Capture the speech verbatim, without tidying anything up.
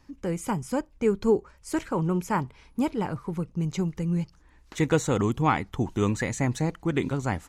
tới sản xuất, tiêu thụ, xuất khẩu nông sản, nhất là ở khu vực miền Trung Tây Nguyên. Trên cơ sở đối thoại, Thủ tướng sẽ xem xét quyết định các giải